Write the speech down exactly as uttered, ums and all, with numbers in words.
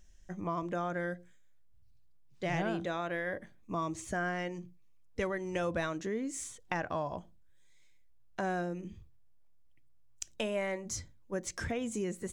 mom, daughter, daddy, yeah. daughter, mom, son. There were no boundaries at all. Um, and what's crazy is this